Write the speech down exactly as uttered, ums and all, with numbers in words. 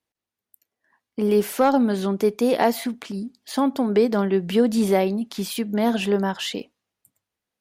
Les formes ont été assouplies, sans tomber dans le bio-design qui submerge le marché.